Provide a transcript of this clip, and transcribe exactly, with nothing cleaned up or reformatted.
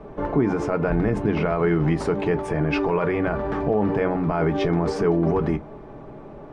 koji za sada ne snižavaju visoke cene školarina. Ovom temom bavit ćemo se u uvodi.